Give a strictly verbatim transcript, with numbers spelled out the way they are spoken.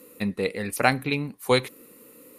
El Franklin fue